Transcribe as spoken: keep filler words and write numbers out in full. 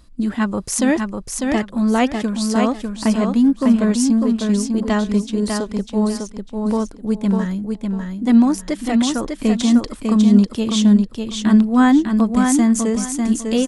You have observed, have observed that unlike that yourself, yourself, I have been conversing with you without the use of the voice, but with the mind. With the, mind. the most effectual agent of communication, and one of the senses, the